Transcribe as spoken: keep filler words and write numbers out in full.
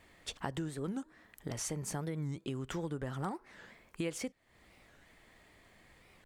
à deux zones, la Seine-Saint-Denis et autour de Berlin, et elle s'est